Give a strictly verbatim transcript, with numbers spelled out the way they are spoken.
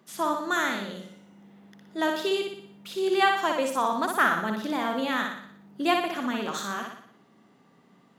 ซ้อมใหม่แล้วที่พี่เรียกพลอยไปซ้อมเมื่อสามวันที่แล้วเนี่ยเรียกไปทำไมเหรอคะ